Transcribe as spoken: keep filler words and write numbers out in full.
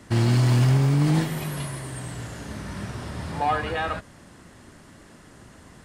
Already had a